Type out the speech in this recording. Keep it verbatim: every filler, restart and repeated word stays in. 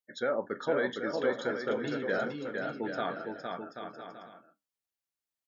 of the college is Doctor Hamida Sultan.